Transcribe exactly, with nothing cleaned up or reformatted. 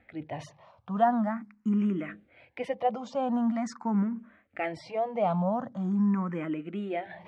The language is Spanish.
escritas, Turanga y Lila, que se traduce en inglés como Canción de amor e himno de alegría